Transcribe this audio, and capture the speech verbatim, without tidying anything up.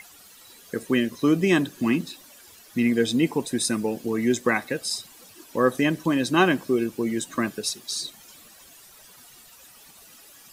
If we include the endpoint, meaning there's an equal to symbol, we'll use brackets, or if the endpoint is not included, we'll use parentheses.